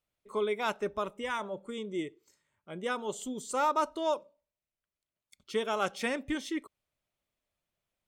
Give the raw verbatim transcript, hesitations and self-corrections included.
collegate, partiamo, quindi andiamo su sabato. C'era la Championship